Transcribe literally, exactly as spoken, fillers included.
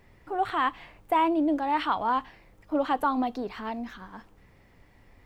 คุณลูกค้าแจ้งนิดนึงก็ได้ค่ะว่าคุณลูกค้าจองมากี่ท่านคะ